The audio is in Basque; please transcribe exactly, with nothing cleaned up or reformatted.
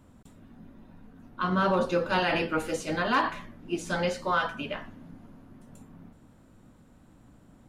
Hamabost jokalari profesionalak gizonezkoak dira.